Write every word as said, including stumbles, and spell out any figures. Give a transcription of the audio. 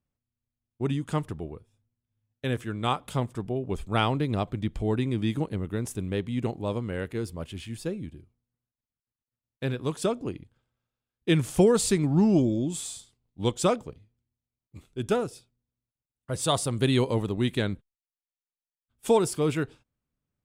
What are you comfortable with? And if you're not comfortable with rounding up and deporting illegal immigrants, then maybe you don't love America as much as you say you do. And it looks ugly. Enforcing rules looks ugly. It does. I saw some video over the weekend. Full disclosure,